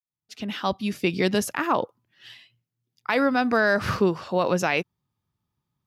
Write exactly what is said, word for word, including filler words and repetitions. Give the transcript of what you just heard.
can help you figure this out. I remember, whew, what was I?